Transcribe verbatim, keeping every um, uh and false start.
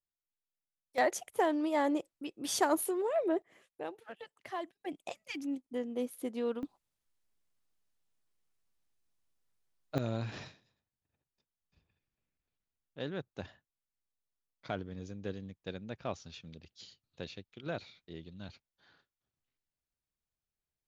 Gerçekten mi? Yani bir, bir şansın var mı? Ben böyle kalbimin en derinliklerinde hissediyorum. Ee, elbette. Kalbinizin derinliklerinde kalsın şimdilik. Teşekkürler. İyi günler.